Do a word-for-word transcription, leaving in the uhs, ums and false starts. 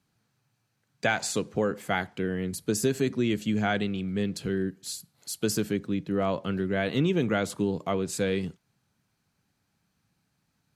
that support factor. And specifically, if you had any mentors specifically throughout undergrad and even grad school, I would say,